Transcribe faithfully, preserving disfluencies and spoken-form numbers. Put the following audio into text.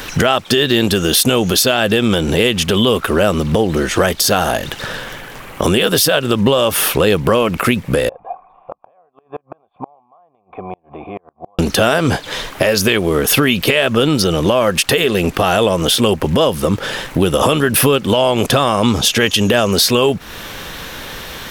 dropped it into the snow beside him, and edged a look around the boulder's right side. On the other side of the bluff lay a broad creek bed. Apparently there'd been a small mining community here at one time, as there were three cabins and a large tailing pile on the slope above them, with a hundred-foot long tom stretching down the slope.